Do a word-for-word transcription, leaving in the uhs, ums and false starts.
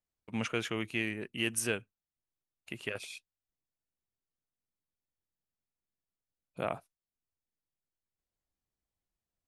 Algumas coisas que eu aqui ia dizer. O que é que achas? Ah,